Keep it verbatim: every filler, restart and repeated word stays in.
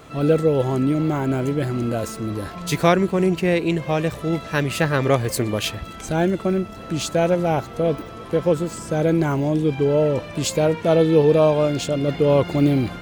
حال روحانی و معنوی بهمون دست میده. چیکار میکنین که این حال خوب همیشه همراهتون باشه؟ سعی میکنیم بیشتر وقتا به خصوص سر نماز و دعا بیشتر برای ظهور آقا انشالله دعا کنیم.